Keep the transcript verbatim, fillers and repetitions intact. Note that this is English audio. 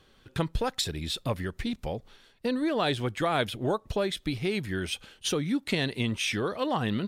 complexities of your people and realize what drives workplace behaviors so you can ensure alignment